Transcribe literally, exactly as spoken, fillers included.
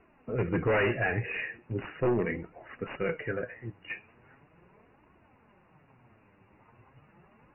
The grey ash was falling off the circular edge.